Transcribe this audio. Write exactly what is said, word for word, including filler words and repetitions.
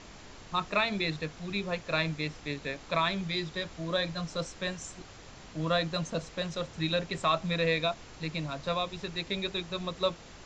हाँ crime based है पूरी भाई, क्राइम बेस्ड बेस्ड है, क्राइम बेस्ड है पूरा, एकदम सस्पेंस, पूरा एकदम सस्पेंस और थ्रिलर के साथ में रहेगा। लेकिन हाँ जब आप इसे देखेंगे तो एकदम मतलब